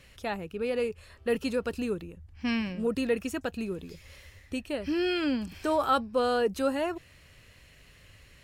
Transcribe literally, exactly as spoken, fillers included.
क्या है कि भाई अरे लड़की जो है पतली हो रही है, hmm. मोटी लड़की से पतली हो रही है, ठीक है. hmm. तो अब जो है